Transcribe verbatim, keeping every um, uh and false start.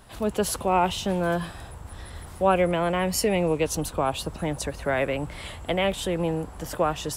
with the squash and the watermelon. I'm assuming we'll get some squash. The plants are thriving. And actually, I mean, the squash is